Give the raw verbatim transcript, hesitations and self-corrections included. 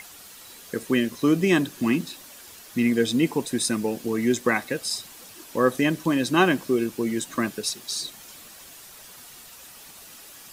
If we include the endpoint, meaning there's an equal to symbol, we'll use brackets, or if the endpoint is not included, we'll use parentheses.